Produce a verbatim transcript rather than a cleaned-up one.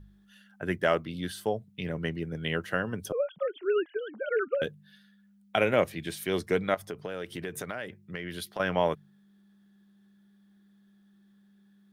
I think that would be useful, you know, maybe in the near term until he starts really feeling better. But I don't know if he just feels good enough to play like he did tonight. Maybe just play him all.